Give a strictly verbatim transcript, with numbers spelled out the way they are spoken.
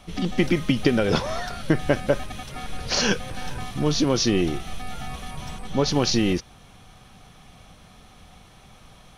ピッピッピッピ言ってんだけどもしもしもしもし